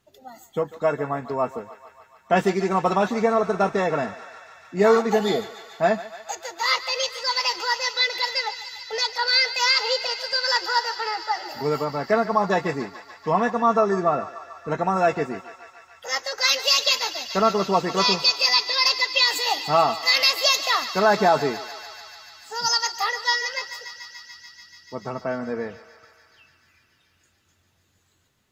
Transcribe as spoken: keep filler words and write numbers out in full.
चुप करके मान तू बस पैसे की दिखना बदमाशी दिखाने वाला तेरे दाते आए खड़े हैं ये वो नहीं समझिए हैं तो दाते नहीं तू मेरे गोदे बंद कर दे मैं कमाते आ रही थे तू तो वाला गोदे बंद कर ले गोदे बंद कहना कमाते आके थी तू हमें कमाता वाली बात तेरा कमाते आके थी तू कौन से आके थे कहना तो तू आसे कहना तू तेरा टोड़े का प्यासे हां कहना से क्या कहना क्या आसे सो वाला मैं धड़ पे में वो धड़ पे में देवे